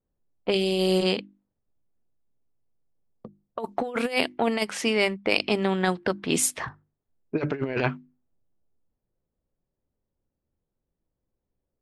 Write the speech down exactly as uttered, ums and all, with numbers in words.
Eh, Ocurre un accidente en una autopista. La primera.